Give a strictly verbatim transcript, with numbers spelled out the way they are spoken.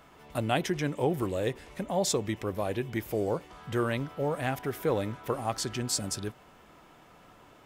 A nitrogen overlay can also be provided before, during, or after filling for oxygen-sensitive.